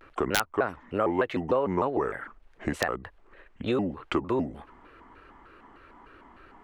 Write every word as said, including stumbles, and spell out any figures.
Kanaka, I'll let you go nowhere, he said. You taboo.